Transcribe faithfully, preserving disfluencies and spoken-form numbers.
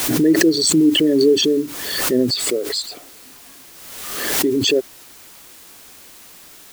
make this a smooth transition, and it's fixed. You can check